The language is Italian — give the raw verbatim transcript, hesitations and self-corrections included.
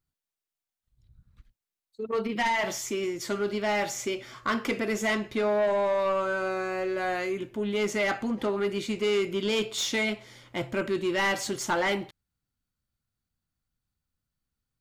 Sono diversi, sono diversi. Anche per esempio eh, il, il pugliese, appunto come dici te, di Lecce è proprio diverso, il Salento